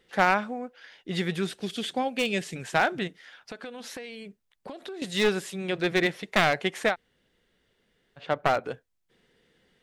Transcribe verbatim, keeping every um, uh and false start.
carro e dividir os custos com alguém, assim, sabe? Só que eu não sei quantos dias, assim, eu deveria ficar. O que que você acha, Chapada?